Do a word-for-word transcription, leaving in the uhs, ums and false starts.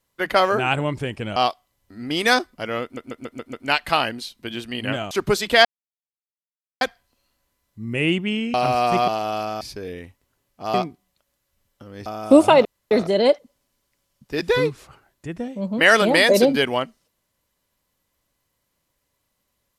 the cover? Not who I'm thinking of. Uh, Mina? I don't know. No, no, no, not Kimes, but just Mina. No. Mister Pussycat? Maybe. Uh, let's see. Uh, uh, Foo Fighters uh, did it. Did they? Did they? Mm-hmm. Marilyn yeah, Manson did. did one.